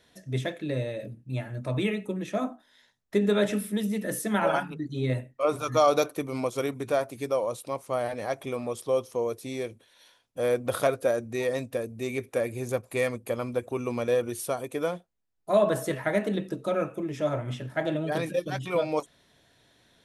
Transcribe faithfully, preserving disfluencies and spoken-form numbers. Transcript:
بشكل يعني طبيعي كل شهر، تبدا بقى تشوف الفلوس دي تقسمها على عدد يعني الايام. قصدك اقعد اكتب المصاريف بتاعتي كده واصنافها، يعني اكل، مواصلات، فواتير، آه، دخلت قد ايه، انت قد ايه، جبت اجهزه بكام، الكلام ده كله، ملابس، صح كده؟ اه بس الحاجات اللي بتتكرر كل شهر، مش الحاجه اللي ممكن يعني زي تحصل في الاكل الشهر. والمواصلات.